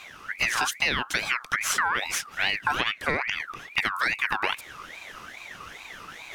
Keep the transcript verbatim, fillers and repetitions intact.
It's just better to have the series right?